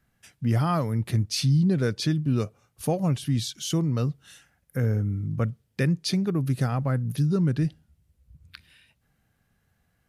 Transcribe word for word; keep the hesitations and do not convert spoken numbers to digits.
Vi har jo en kantine, der tilbyder forholdsvis sund mad. Øh, hvordan tænker du, vi kan arbejde videre med det?